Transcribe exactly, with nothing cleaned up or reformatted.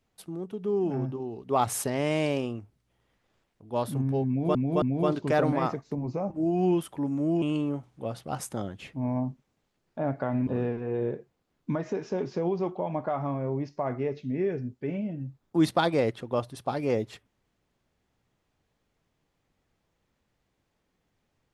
Gosto muito do, É. do, do acém, eu gosto um Hum, pouco mu- quando, mu- quando, quando músculo quero também, você uma costuma usar? músculo, muinho, gosto bastante. Ó, é, a carne. É, mas você você- você usa qual macarrão? É o espaguete mesmo? Penne? O espaguete, eu gosto do espaguete.